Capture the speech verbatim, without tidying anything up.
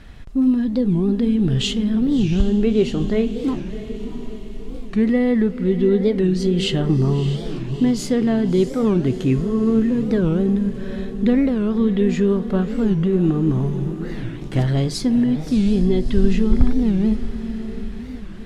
Vous me demandez, ma chère mignonne, Bélier chantait. Non. Quel est le plus doux des baisers charmants? Mais cela dépend de qui vous le donne, de l'heure ou du jour, parfois du moment. Caresse mutine est toujours la même.